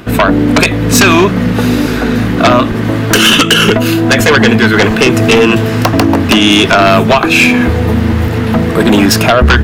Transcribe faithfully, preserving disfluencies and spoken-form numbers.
far. Okay, so uh, next thing we're going to do is we're going to paint in the uh, wash. We're going to use Caliper